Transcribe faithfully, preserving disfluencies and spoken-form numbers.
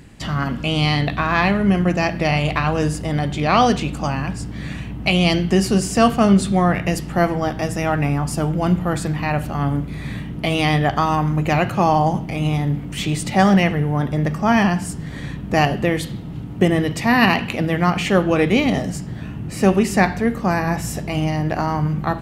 time. And I remember that day I was in a geology class, and this was, cell phones weren't as prevalent as they are now. So one person had a phone, and um, we got a call, and she's telling everyone in the class that there's been an attack and they're not sure what it is. So we sat through class, and um, our